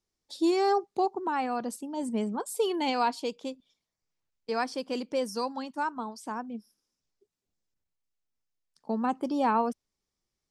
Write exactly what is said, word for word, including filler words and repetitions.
que é um pouco maior assim, mas mesmo assim, né? Eu achei que eu achei que ele pesou muito a mão, sabe? Com o material.